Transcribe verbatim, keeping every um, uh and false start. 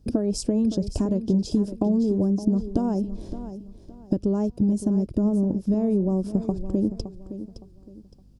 Very strange that Cadoc-in-Chief only ones not die, but like Miss MacDonald, very well for hot drink.